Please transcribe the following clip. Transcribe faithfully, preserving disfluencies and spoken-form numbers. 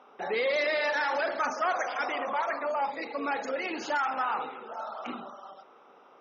وارفع صوتك حبيبي. بارك الله فيكم ماجورين ان شاء الله.